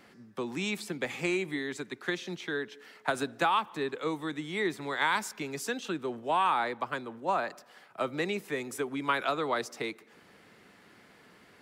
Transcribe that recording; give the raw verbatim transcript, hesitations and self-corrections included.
beliefs and behaviors that the Christian church has adopted over the years. And we're asking essentially the why behind the what of many things that we might otherwise take